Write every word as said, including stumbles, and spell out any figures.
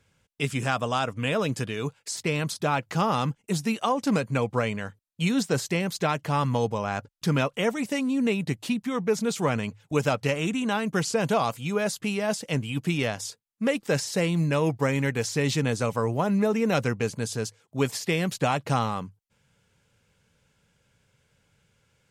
If you have a lot of mailing to do, Stamps dot com is the ultimate no-brainer. Use the Stamps dot com mobile app to mail everything you need to keep your business running with up to eighty-nine percent off U S P S and U P S. Make the same no-brainer decision as over one million other businesses with Stamps dot com.